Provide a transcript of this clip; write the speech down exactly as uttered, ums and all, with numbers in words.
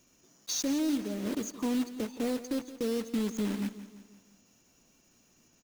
Shenandoah is home to the Heritage Village Museum.